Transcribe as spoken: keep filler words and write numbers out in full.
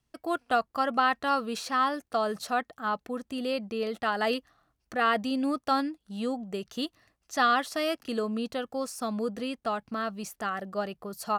को टक्करबाट विशाल तलछट आपूर्तिले डेल्टालाई प्रादिनुतन युगदेखि चार सय किलोमिटरको समुद्री तटमा विस्तार गरेको छ।